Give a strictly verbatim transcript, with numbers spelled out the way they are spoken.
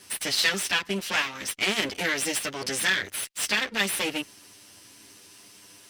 to show-stopping flowers and irresistible desserts. Start by saving